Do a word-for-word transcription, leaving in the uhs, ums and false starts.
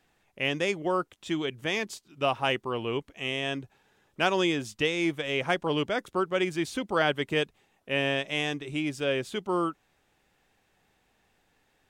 and they work to advance the Hyperloop. And not only is Dave a Hyperloop expert, but he's a super advocate, uh, and he's a super